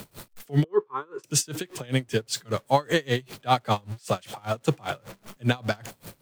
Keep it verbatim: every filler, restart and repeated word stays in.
For more pilot-specific planning tips, go to R A A dot com slash pilot to pilot. And now back